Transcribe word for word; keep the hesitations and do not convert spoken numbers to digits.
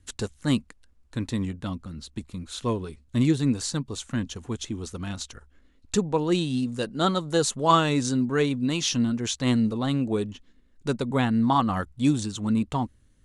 To think, continued Duncan, speaking slowly, and using the simplest French of which he was the master, to believe that none of this wise and brave nation understand the language that the Grand Monarch uses when he talks.